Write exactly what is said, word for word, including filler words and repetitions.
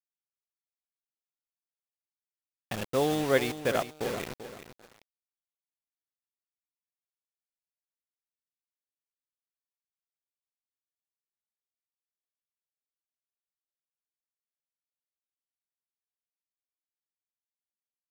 And it's already set up for you.